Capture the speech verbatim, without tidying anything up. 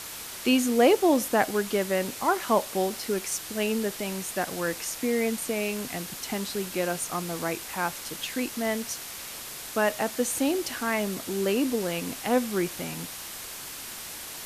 These labels that we're given are helpful to explain the things that we're experiencing and potentially get us on the right path to treatment. But at the same time, labeling everything